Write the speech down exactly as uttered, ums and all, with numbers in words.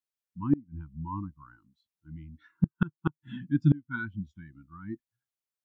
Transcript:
Might even have monograms. I mean, it's a new fashion statement, right?